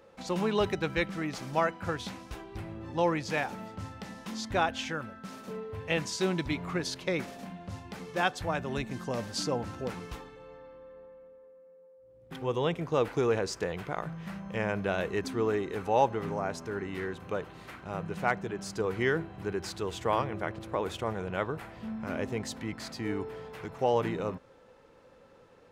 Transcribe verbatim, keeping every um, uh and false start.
So when we look at the victories of Mark Kersey, Lori Zaft, Scott Sherman, and soon to be Chris Cable, that's why the Lincoln Club is so important. Well, the Lincoln Club clearly has staying power, and uh, it's really evolved over the last thirty years, but uh, the fact that it's still here, that it's still strong, in fact, it's probably stronger than ever, uh, I think speaks to the quality of